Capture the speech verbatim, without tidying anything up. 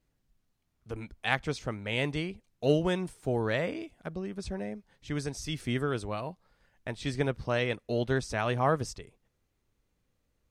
the actress from Mandy, Olwen Foray, I believe is her name. She was in Sea Fever as well, and she's going to play an older Sally Harvesty.